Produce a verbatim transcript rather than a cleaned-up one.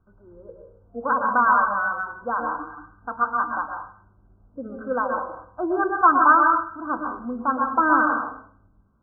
โอเคกูก็อธิบายมาทุกอย่างสักพักผ่านไปสิ่งนี้คืออะไรไอ้เหี้ยไม่ฟังป่ะกูถามมึงฟังหรือเปล่า